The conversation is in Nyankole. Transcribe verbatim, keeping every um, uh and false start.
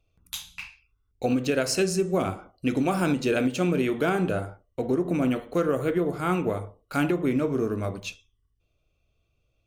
Omugyera Sezibwa ni gumwe aha migyera mikye omuri Uganda ogurikumanywa kukorerwaho eby'obuhangwa kandi ogwine obururuma bukye.